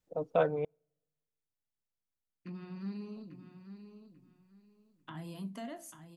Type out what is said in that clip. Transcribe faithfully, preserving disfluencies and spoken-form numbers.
Dançarina. Hum, aí é interessante.